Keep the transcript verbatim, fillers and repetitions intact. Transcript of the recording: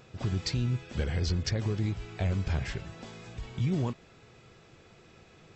with a team that has integrity and passion. You want